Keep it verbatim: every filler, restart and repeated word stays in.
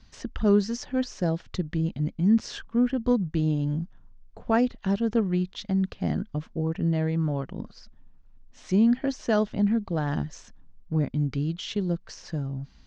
supposes herself to be an inscrutable being, quite out of the reach and ken of ordinary mortals, seeing herself in her glass, where indeed she looks so.